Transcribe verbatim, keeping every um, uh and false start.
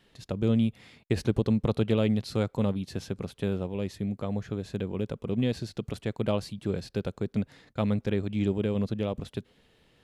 stabilní, jestli potom proto dělají něco jako navíc, jestli prostě zavolají svýmu kámošovi, jestli jde volit a podobně, jestli se to prostě jako dál síťuje, jestli to je takový ten kámen, který hodíš do vody, ono to dělá prostě